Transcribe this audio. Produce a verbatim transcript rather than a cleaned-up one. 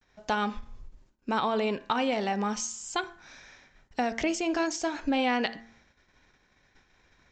Mä olin ajelemassa Chrisin kanssa meidän